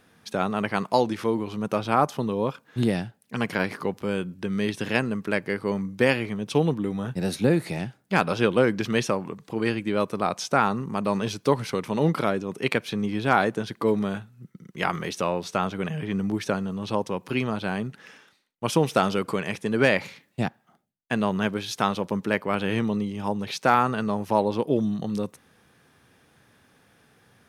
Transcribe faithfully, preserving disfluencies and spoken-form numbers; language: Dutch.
staan. En dan gaan al die vogels met dat zaad vandoor. Ja. En dan krijg ik op uh, de meest random plekken gewoon bergen met zonnebloemen. Ja, dat is leuk, hè? Ja, dat is heel leuk. Dus meestal probeer ik die wel te laten staan. Maar dan is het toch een soort van onkruid. Want ik heb ze niet gezaaid. En ze komen... Ja, meestal staan ze gewoon ergens in de moestuin. En dan zal het wel prima zijn. Maar soms staan ze ook gewoon echt in de weg. Ja. En dan hebben ze, staan ze op een plek waar ze helemaal niet handig staan. En dan vallen ze om, omdat...